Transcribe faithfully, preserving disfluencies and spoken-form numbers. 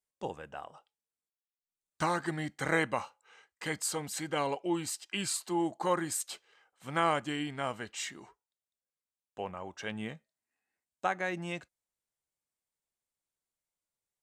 povedal: Tak mi treba, keď som si dal ujsť istú korisť v nádeji na väčšiu. Ponaučenie? Tak aj niekto